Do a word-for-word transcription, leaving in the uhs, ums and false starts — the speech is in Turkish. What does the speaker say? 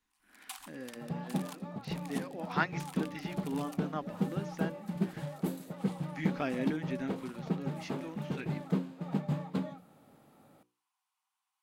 Ee, şimdi o hangi stratejiyi kullandığına bağlı. Sen büyük hayali önceden kuruyorsun. Şimdi onu söyleyeyim.